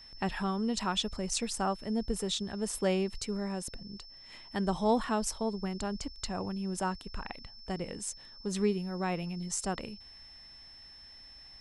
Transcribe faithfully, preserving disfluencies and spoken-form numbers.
At home, Natasha placed herself in the position of a slave to her husband, and the whole household went on tiptoe when he was occupied, that is, was reading or writing in his study.